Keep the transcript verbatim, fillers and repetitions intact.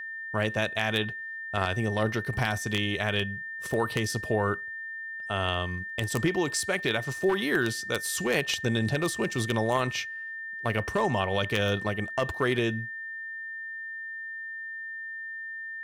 right? That added, uh, I think, a larger capacity, added four K support. Um, and so people expected after four years that Switch, the Nintendo Switch, was going to launch like a pro model, like a like an upgraded